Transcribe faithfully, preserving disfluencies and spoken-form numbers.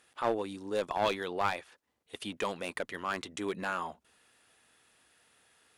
How will you live all your life if you don't make up your mind to do it now?